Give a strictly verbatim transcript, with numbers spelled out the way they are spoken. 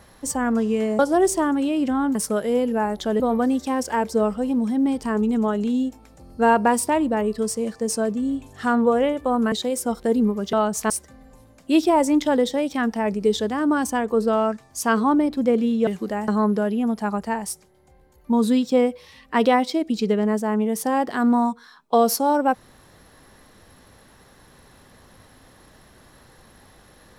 سرمایه. بازار سرمایه ایران مسائل و چالش به عنوان یکی از ابزارهای مهم تامین مالی و بستری برای توسعه اقتصادی همواره با مشکلات ساختاری مواجه است. یکی از این چالش‌های کم تردید شده اما اثرگذار سهام توده‌ای یا بهبود سهامداری متقاطع است. موضوعی که اگرچه پیچیده به نظر می‌رسد اما آثار و